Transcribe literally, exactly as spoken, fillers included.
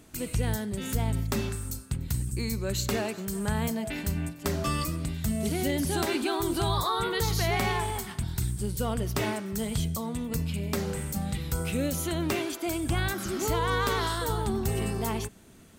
Mit deinen Säften übersteigen meine Kräfte. Wir sind so jung, so unbeschwert, so soll es bleiben, nicht umgekehrt. Küsse mich den ganzen Tag, vielleicht